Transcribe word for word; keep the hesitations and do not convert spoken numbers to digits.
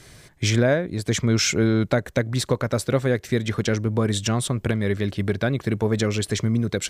źle, jesteśmy już tak, tak blisko katastrofy, jak twierdzi chociażby Boris Johnson, premier Wielkiej Brytanii, który powiedział, że jesteśmy minutę przed